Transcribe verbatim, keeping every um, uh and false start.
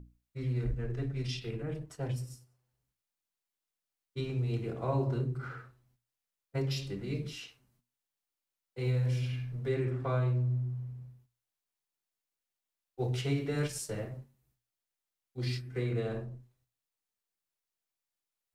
bir yerlerde bir şeyler ters. E-maili aldık. Patch dedik. Eğer verify OK derse bu şifreyle